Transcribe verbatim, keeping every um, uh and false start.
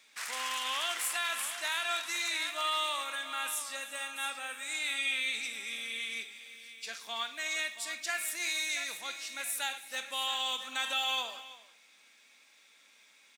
قرص از در و دیوار مسجد نبوی که خانه چه کسی حکم سد باب نداد.